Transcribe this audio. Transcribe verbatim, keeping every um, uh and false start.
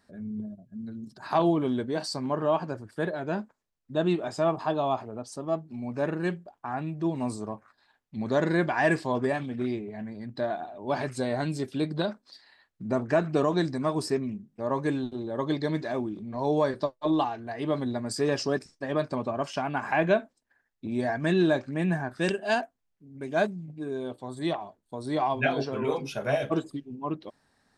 ان ان التحول اللي بيحصل مره واحده في الفرقه ده ده بيبقى سبب حاجه واحده، ده بسبب مدرب عنده نظره، مدرب عارف هو بيعمل ايه. يعني انت واحد زي هانزي فليك ده، ده بجد راجل دماغه سم، ده راجل راجل جامد قوي ان هو يطلع اللعيبه من اللمسيه، شويه لعيبه انت ما تعرفش عنها حاجه، يعمل لك منها فرقه بجد فظيعه فظيعه. لا، مش وكلهم شباب. مارسي ومارتن